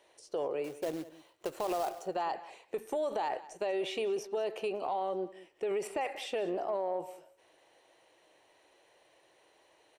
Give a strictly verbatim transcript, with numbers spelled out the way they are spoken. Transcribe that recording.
stories and the follow-up to that. Before that, though, she was working on the reception of